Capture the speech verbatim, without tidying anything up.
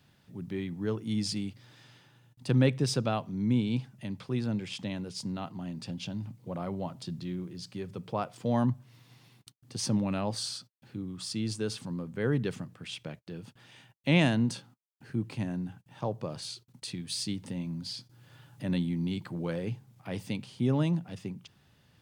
It would be real easy to make this about me, and please understand that's not my intention. What I want to do is give the platform to someone else who sees this from a very different perspective and who can help us to see things in a unique way. I think healing, I think